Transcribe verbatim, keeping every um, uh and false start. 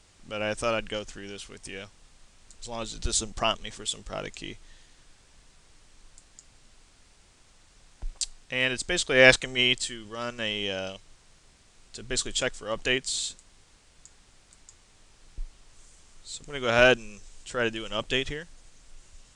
but I thought I'd go through this with you, as long as it doesn't prompt me for some product key. And it's basically asking me to run a, uh, to basically check for updates. So I'm going to go ahead and try to do an update here.